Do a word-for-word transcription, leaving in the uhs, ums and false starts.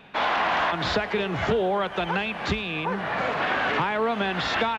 On second and four at the nineteen, Hiram and Scott